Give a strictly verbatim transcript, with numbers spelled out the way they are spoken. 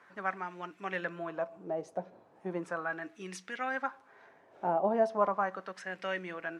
ja varmaan monille muille meistä hyvin sellainen inspiroiva ohjausvuorovaikutuksen ja toimijuuden